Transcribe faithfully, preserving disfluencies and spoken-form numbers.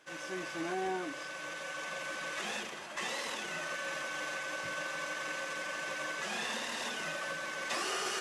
You see some amps.